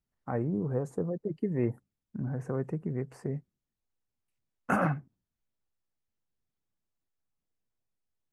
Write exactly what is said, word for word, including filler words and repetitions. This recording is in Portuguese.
Aí o resto você vai ter que ver. O resto você vai ter que ver pra você.